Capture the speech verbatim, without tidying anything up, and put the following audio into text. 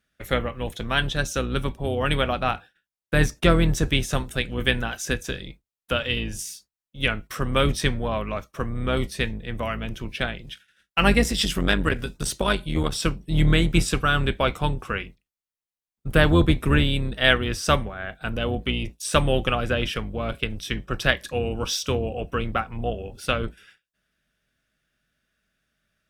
further up north to Manchester, Liverpool, or anywhere like that, there's going to be something within that city that is, you know, promoting wildlife, promoting environmental change. And I guess it's just remembering that despite you are sur- you may be surrounded by concrete, there will be green areas somewhere, and there will be some organisation working to protect or restore or bring back more. So